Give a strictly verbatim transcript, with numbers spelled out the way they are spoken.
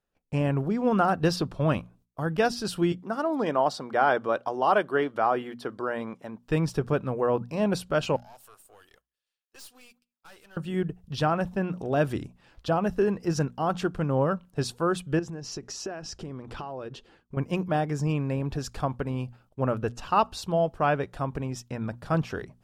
and we will not disappoint. Our guest this week, not only an awesome guy, but a lot of great value to bring and things to put in the world, and a special offer for you. This week, I interviewed Jonathan Levy. Jonathan is an entrepreneur. His first business success came in college when Inc magazine named his company one of the top small private companies in the country.